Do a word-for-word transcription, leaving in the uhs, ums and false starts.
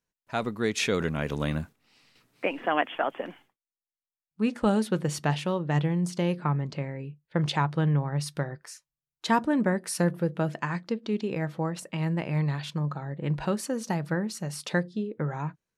Have a great show tonight, Elena. Thanks so much, Felton. We close with a special Veterans Day commentary from Chaplain Norris Burks. Chaplain Burks served with both active duty Air Force and the Air National Guard in posts as diverse as Turkey, Iraq,